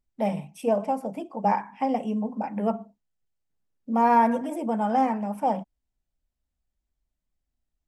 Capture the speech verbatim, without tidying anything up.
để chiều theo sở thích của bạn hay là ý muốn của bạn được. Mà những cái gì mà nó làm nó phải